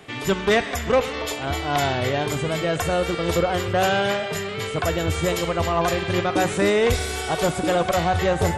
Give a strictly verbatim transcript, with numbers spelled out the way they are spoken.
Jembet Group uh, uh, yang senantiasa untuk menghibur Anda sepanjang siang kepada malam hari ini. Terima kasih atas segala perhatian